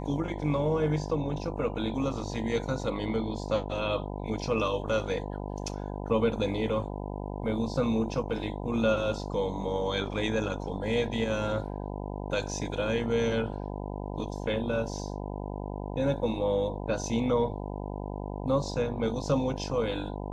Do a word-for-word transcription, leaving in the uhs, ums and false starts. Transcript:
Kubrick no he visto mucho, pero películas así viejas a mí me gusta mucho la obra de Robert De Niro. Me gustan mucho películas como El Rey de la Comedia, Taxi Driver, Goodfellas. Tiene como Casino. No sé, me gusta mucho el